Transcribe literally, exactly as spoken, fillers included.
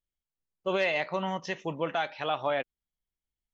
তবে এখনো হচ্ছে ফুটবলটা খেলা হয় আর